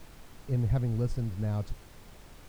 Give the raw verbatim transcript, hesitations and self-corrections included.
in having listened now to